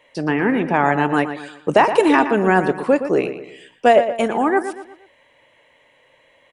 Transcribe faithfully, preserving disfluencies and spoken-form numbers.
in my earning power. And I'm like, well, that can happen rather quickly. But in order